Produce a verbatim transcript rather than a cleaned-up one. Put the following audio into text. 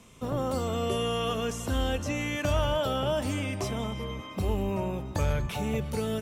साजी रही छ मो पाखे।